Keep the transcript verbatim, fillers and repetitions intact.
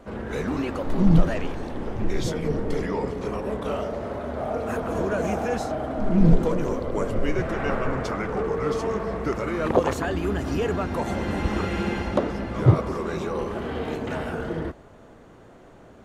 El único punto débil es el interior de la boca. ¿Armadura dices? Coño, pues pide que me hagan un chaleco con eso. Te daré algo de sal y una hierba cojonuda. Ya probé yo.